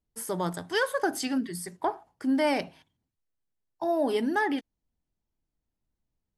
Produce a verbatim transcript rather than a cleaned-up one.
뿌였어, 맞아. 뿌요소다 지금도 있을걸? 근데, 어, 옛날이,